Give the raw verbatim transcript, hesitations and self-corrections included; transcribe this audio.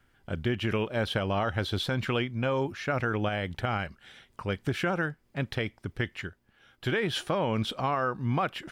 A digital S L R has essentially no shutter lag time. Click the shutter and take the picture. Today's phones are much